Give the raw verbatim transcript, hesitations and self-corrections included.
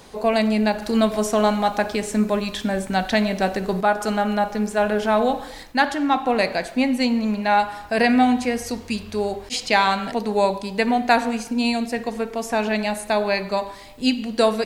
Pokolenie Neptunowo-Solan ma takie symboliczne znaczenie, dlatego bardzo nam na tym zależało. Na czym ma polegać? Między innymi na remoncie sufitu, ścian, podłogi, demontażu istniejącego wyposażenia stałego i budowy